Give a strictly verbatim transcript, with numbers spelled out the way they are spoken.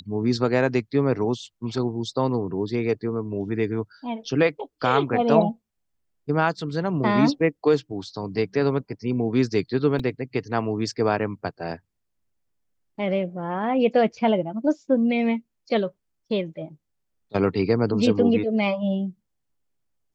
Movies वगैरह देखती हो? मैं रोज तुमसे पूछता हूँ, तुम रोज ये कहती हो मैं मूवी देख रही हूँ। अरे चलो एक काम करता अरे हूँ यार। कि मैं आज तुमसे ना मूवीज हाँ। पे क्विज पूछता हूँ, देखते हैं तुम्हें कितनी मूवीज देखती हो, तुम्हें देखते हैं कितना मूवीज के बारे में पता है। अरे वाह, ये तो अच्छा लग रहा है मतलब सुनने में। चलो खेलते हैं। चलो ठीक है, मैं तुमसे जीतूंगी मूवी तो मैं ही।